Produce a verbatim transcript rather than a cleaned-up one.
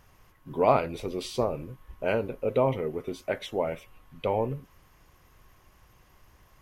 Grimes has a son and a daughter with his ex-wife Dawn.